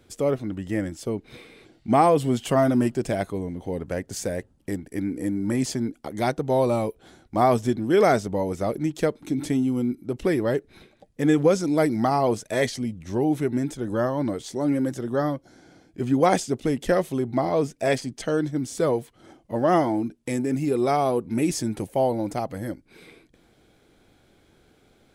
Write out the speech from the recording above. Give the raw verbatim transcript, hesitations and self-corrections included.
started from the beginning. So Miles was trying to make the tackle on the quarterback, the sack, and, and, and Mason got the ball out. Miles didn't realize the ball was out, and he kept continuing the play, right? And it wasn't like Miles actually drove him into the ground or slung him into the ground. If you watch the play carefully, Miles actually turned himself around, and then he allowed Mason to fall on top of him.